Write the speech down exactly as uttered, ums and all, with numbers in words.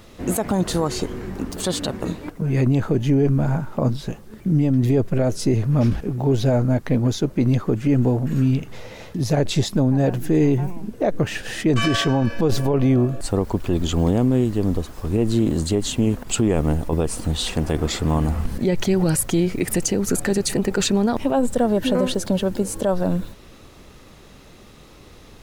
Zakończyło się przeszczepem. Ja nie chodziłem, a chodzę. Miałem dwie operacje, mam guza na kręgosłupie, nie chodziłem, bo mi zacisnął nerwy. Jakoś święty Szymon pozwolił. Co roku pielgrzymujemy, idziemy do spowiedzi z dziećmi, czujemy obecność świętego Szymona. Jakie łaski chcecie uzyskać od świętego Szymona? Chyba zdrowie przede no. wszystkim, żeby być zdrowym.